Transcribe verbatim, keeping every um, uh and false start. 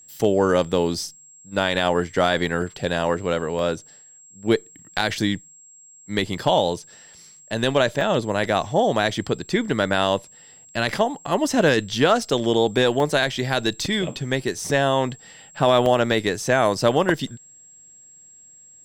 four of those nine hours driving or ten hours, whatever it was, with actually making calls. And then what I found is when I got home, I actually put the tube to my mouth, and I come, almost had to adjust a little bit once I actually had the tube to make it sound how I want to make it sound. So I wonder if you...